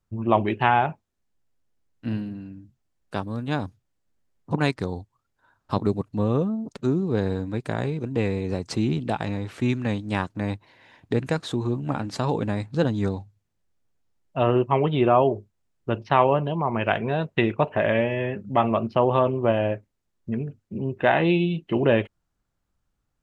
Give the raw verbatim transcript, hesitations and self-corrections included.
lòng vị tha á. Ừm, cảm ơn nhá. Hôm nay kiểu học được một mớ thứ về mấy cái vấn đề giải trí hiện đại này, phim này, nhạc này, đến các xu hướng mạng xã hội này, rất là nhiều. Ừ, không có gì đâu. Lần sau á, nếu mà mày rảnh á, thì có thể bàn luận sâu hơn về những cái chủ đề